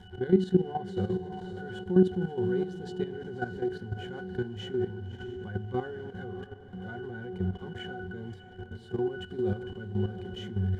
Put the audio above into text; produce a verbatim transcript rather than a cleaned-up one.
Very soon also, our sportsmen will raise the standard of ethics in shotgun shooting by barring out automatic and pump shotguns so much beloved by the market shooter.